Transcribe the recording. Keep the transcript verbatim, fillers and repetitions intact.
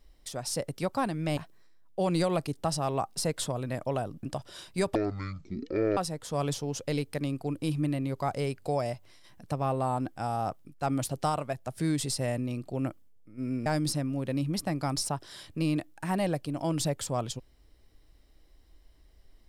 se, että jokainen meidän on jollakin tasalla seksuaalinen olento. Jopa aseksuaalisuus, eli niin kuin ihminen, joka ei koe tavallaan äh, tämmöistä tarvetta fyysiseen niin kuin, mm, käymiseen muiden ihmisten kanssa, niin hänelläkin on seksuaalisuus.